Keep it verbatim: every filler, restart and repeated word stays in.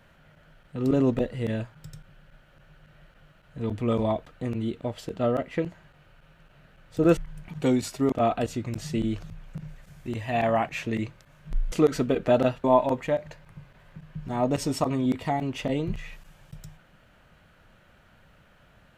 a little bit here, it'll blow up in the opposite direction. So this goes through, but as you can see, the hair actually this looks a bit better to our object. Now this is something you can change.